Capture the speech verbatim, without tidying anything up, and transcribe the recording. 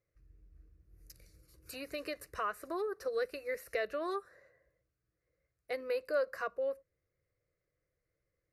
Do you think it's possible to look at your schedule and make a couple